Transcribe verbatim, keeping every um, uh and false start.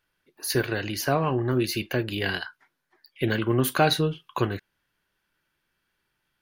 Se realizaba una visita guiada, en algunos casos con expertos.